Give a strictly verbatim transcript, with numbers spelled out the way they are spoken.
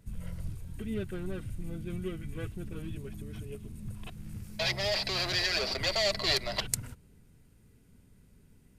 Принято, у нас над землей двадцать метров видимости, выше нету. Так, меня тоже приземлился, мне палатку видно.